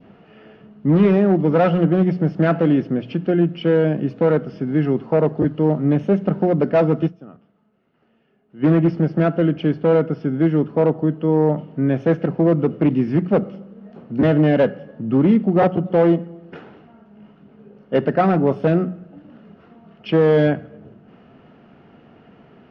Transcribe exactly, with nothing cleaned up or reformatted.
Ние от ВЪЗРАЖДАНЕ винаги сме смятали и сме считали, че историята се движи от хора, които не се страхуват да казват истината. Винаги сме смятали, че историята се движи от хора, които не се страхуват да предизвикват дневния ред. Дори и когато той е така нагласен, че